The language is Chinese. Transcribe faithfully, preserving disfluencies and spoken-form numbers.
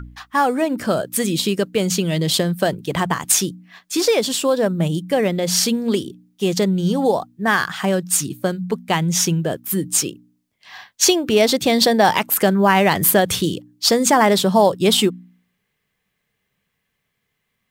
还有认可自己是一个变性人的身份，给他打气，其实也是说着每一个人的心里给着你我那还有几分不甘心的自己。性别是天生的 X 跟 Y 染色体，生下来的时候也许